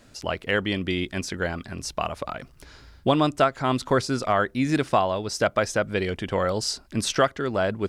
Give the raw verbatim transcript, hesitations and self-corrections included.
like Airbnb, Instagram, and Spotify. one month dot com's courses are easy to follow with step-by-step video tutorials, instructor-led with